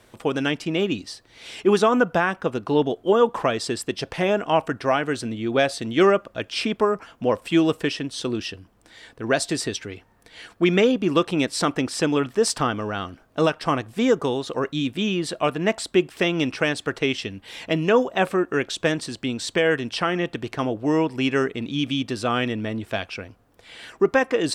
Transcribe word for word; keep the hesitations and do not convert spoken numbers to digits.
before the nineteen eighties. It was on the back of the global oil crisis that Japan offered drivers in the U S and Europe a cheaper, more fuel-efficient solution. The rest is history. We may be looking at something similar this time around. Electronic vehicles, or E Vs, are the next big thing in transportation, and no effort or expense is being spared in China to become a world leader in E V design and manufacturing. Rebecca is